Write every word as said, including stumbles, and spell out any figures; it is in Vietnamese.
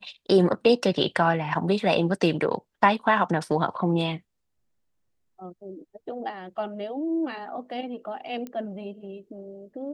Em update cho chị coi là không biết là em có tìm được cái khóa học nào phù hợp không nha. Ờ, thì nói chung là còn nếu mà ok thì có em cần gì thì, thì cứ